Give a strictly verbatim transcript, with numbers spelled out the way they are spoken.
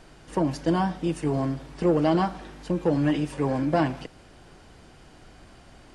fångsterna ifrån trålarna som kommer ifrån banken.